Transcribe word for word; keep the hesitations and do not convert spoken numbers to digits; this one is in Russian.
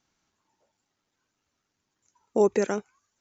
опера